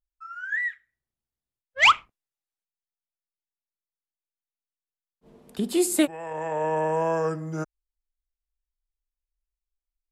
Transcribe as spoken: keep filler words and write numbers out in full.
Did you say?